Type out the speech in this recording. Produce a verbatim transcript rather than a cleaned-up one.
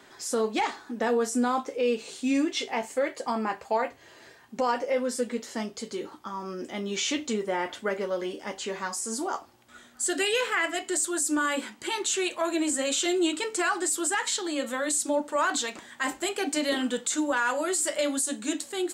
So yeah, that was not a huge effort on my part, but it was a good thing to do. Um, and you should do that regularly at your house as well. So there you have it. This was my pantry organization. You can tell this was actually a very small project. I think I did it under two hours. It was a good thing